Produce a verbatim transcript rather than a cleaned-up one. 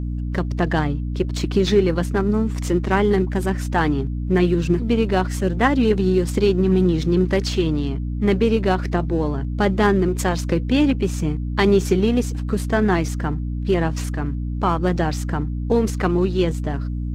Каптагай. Кипчаки жили в основном в центральном Казахстане, на южных берегах Сырдарьи в ее среднем и нижнем течении, на берегах Тобола. По данным царской переписи, они селились в Кустанайском, Перовском, Павлодарском, Омском уездах.